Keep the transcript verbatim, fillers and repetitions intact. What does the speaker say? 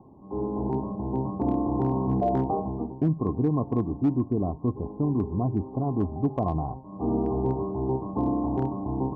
Um programa produzido pela Associação dos Magistrados do Paraná.